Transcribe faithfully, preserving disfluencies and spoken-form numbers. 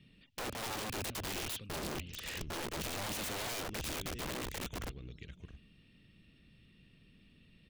Cuando quieras, curro.